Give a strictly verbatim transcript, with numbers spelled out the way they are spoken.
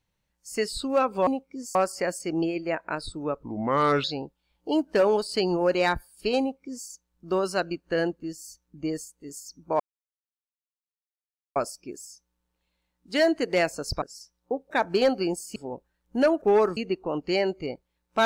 Se sua voz se assemelha à sua plumagem, então o Senhor é a fênix dos habitantes destes bosques. Diante dessas palavras, o cabendo em si, não corvo e contente,